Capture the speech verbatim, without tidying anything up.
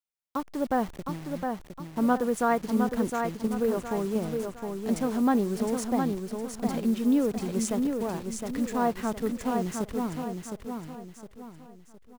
After the birth of After the birth of her mother resided her in mother the country for three or four years, four years until her money was all spent, was all spent and her ingenuity was set at work to contrive how to obtain a supply.